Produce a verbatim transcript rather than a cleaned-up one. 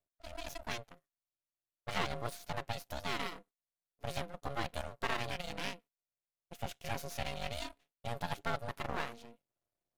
dois mil e cinquenta. Mas olha, o sistema para isso tudo era, por exemplo, o comboio ter um para a velharia, não é? As pessoas que quisessem ser a velharia iam todas para uma carruagem.